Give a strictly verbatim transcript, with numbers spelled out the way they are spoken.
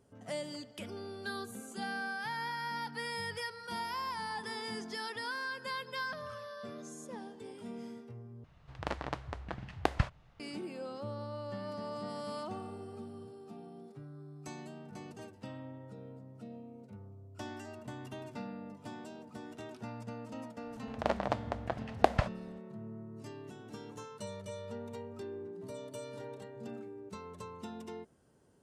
El que no sabe de amar es llorona, no sabe. Y yo